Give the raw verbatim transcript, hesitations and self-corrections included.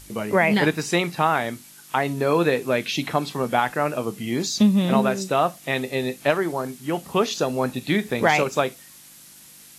anybody. Right. No. But at the same time, I know that like she comes from a background of abuse mm-hmm. and all that stuff, and and everyone you'll push someone to do things. Right. So it's like